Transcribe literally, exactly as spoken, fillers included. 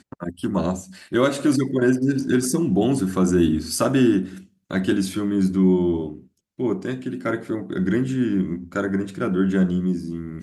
Ah, que massa. Eu acho que os japoneses, eles, eles são bons em fazer isso. Sabe aqueles filmes do... Pô, tem aquele cara que foi um grande, um cara grande criador de animes em